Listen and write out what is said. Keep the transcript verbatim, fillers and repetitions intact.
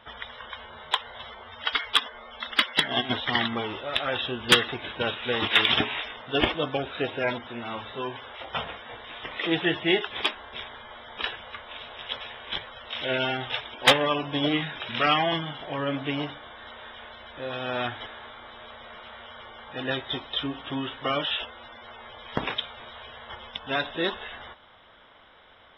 Ano soundbite? I should just fix that later. The, the box is empty now, so this is it. Uh, Oral-B, brown Oral-B uh, electric toothbrush. That's it.